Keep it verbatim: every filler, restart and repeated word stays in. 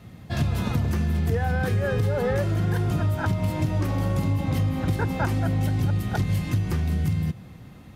Yeah, yeah, go ahead.